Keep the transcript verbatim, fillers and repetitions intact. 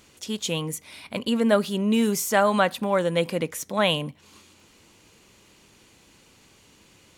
teachings, and even though he knew so much more than they could explain,